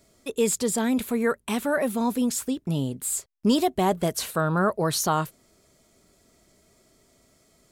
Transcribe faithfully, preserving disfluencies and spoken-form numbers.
is designed for your ever-evolving sleep needs. Need a bed that's firmer or soft?